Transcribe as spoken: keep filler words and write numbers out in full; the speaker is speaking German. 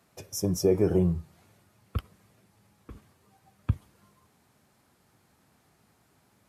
sind sehr gering.